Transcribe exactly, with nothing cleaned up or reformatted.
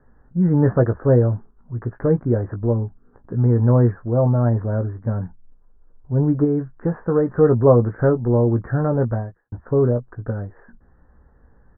Using this like a flail, we could strike the ice a blow that made a noise well nigh as loud as a gun. When we gave just the right sort of blow, the trout below would turn on their backs and float up to the ice.